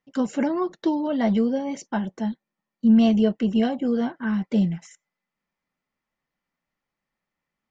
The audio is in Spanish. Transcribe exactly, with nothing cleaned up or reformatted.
Gofrón obtuvo la ayuda de Esparta y Medio pidió ayuda a Atenas.